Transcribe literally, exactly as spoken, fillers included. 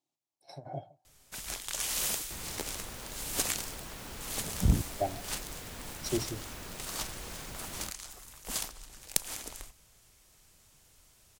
Ya. Sí, sí.